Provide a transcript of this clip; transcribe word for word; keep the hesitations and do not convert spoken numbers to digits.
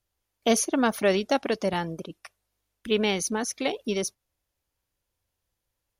És hermafrodita proteràndric: primer és mascle i després